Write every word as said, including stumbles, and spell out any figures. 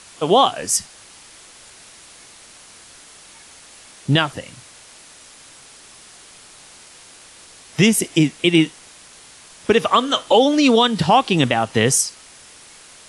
It was. Nothing. This is, it is, but if I'm the only one talking about this,